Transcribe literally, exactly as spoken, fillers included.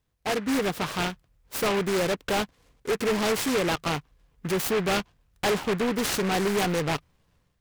عربی رفحہ سعودی عرب کا ایک رہائشی علاقہ جو صوبہ الحدود الشمالیہ میں واقع